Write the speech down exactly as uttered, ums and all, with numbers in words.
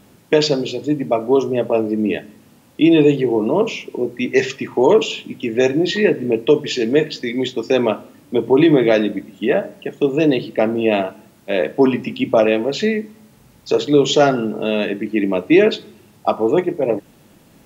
πέσαμε σε αυτή την παγκόσμια πανδημία. Είναι δε γεγονός ότι ευτυχώς η κυβέρνηση αντιμετώπισε μέχρι στιγμής το θέμα με πολύ μεγάλη επιτυχία και αυτό δεν έχει καμία ε, πολιτική παρέμβαση. Σας λέω σαν ε, επιχειρηματίας, από εδώ και πέρα